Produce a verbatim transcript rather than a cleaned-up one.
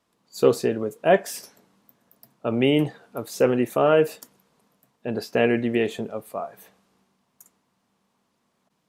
associated with x, a mean of seventy-five, and a standard deviation of five.